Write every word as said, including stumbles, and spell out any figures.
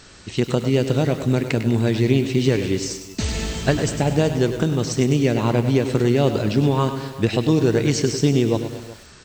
في قضية غرق مركب مهاجرين في جرجس. الاستعداد للقمة الصينية العربية في الرياض الجمعة بحضور الرئيس الصيني و